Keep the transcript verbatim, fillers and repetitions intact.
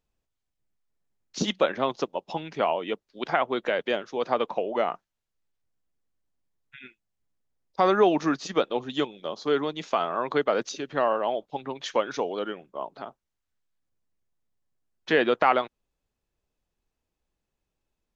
基本上怎么烹调也不太会改变说它的口感。嗯，它的肉质基本都是硬的，所以说你反而可以把它切片儿，然后烹成全熟的这种状态。这也就大量